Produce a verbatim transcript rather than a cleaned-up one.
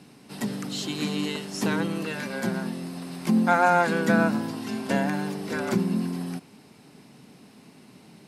She is under. I love that girl.